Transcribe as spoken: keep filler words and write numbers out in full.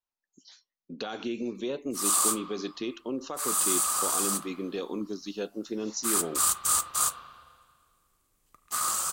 Dagegen wehrten sich Universität und Fakultät, vor allem wegen der ungesicherten Finanzierung.